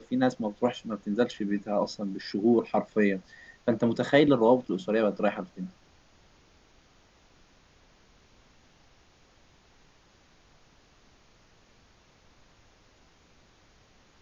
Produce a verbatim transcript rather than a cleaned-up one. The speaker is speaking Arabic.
في ناس ما بتروحش ما بتنزلش في بيتها اصلا بالشهور حرفيا. فانت متخيل الروابط الاسريه بقت رايحه لفين؟